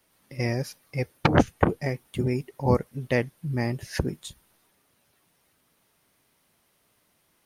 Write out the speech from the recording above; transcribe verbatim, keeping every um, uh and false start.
as a push-to-activate or dead man switch.